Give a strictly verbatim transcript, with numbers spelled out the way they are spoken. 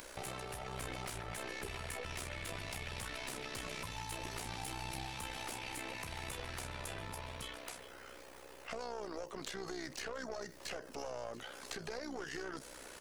Hello and welcome to the Terry White Tech Blog. Today we're here to